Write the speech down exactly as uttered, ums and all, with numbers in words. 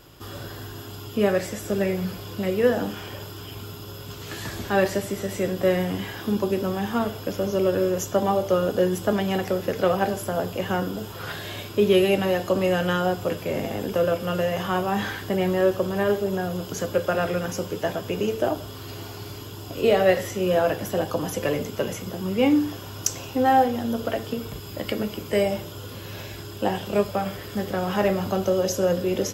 Y a ver si esto le, le ayuda. A ver si así se siente un poquito mejor, porque esos dolores de estómago, todo, desde esta mañana que me fui a trabajar se estaba quejando. Y llegué y no había comido nada porque el dolor no le dejaba. Tenía miedo de comer algo y nada, me puse a prepararle una sopita rapidito. Y a ver si ahora que se la coma así calentito le sienta muy bien. Y nada, yo ando por aquí, ya que me quité la ropa de trabajar y más con todo esto del virus.